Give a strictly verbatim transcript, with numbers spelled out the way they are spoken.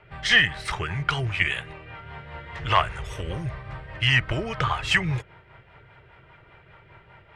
志存高远，揽湖以博大胸。